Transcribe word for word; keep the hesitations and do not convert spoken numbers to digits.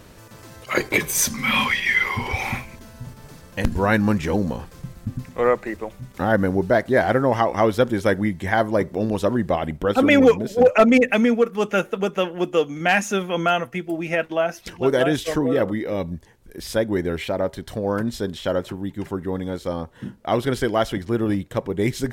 I can smell you. And Brian Manjoma. What up, people? All right, man, we're back. Yeah, I don't know how, how it's up there. It's like we have like almost everybody. Brett I mean, what, what, I mean, I mean, with, with the with the with the massive amount of people we had last. Well, that last is true. Yeah, we um segue there. Shout out to Torrance and shout out to Riku for joining us. Uh, I was gonna say last week, literally a couple of days ago.